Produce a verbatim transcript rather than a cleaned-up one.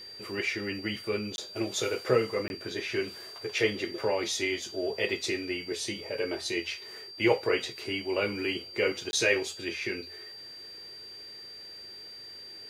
for issuing refunds, and also the programming position for changing prices or editing the receipt header message. The operator key will only go to the sales position